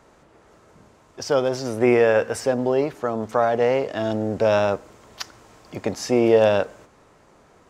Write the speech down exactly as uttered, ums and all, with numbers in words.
So this is the uh, assembly from Friday, and uh, you can see uh,